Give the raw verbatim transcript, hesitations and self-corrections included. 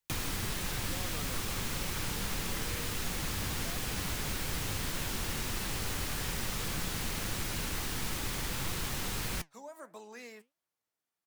Whoever believed